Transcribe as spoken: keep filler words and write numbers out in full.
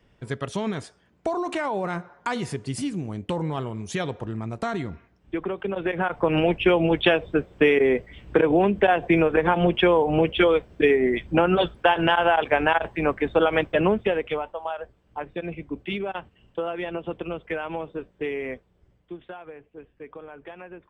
de personas, por lo que ahora hay escepticismo en torno a lo anunciado por el mandatario. Yo creo que nos deja con mucho, muchas este, preguntas y nos deja mucho, mucho, este, no nos da nada al ganar, sino que solamente anuncia de que va a tomar acción ejecutiva. Todavía nosotros nos quedamos, este, tú sabes, este, con las ganas de escuchar.